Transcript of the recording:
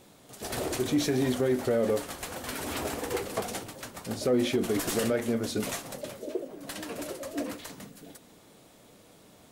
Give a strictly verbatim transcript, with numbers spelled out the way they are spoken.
which he says he's very proud of, and so he should be, because they're magnificent.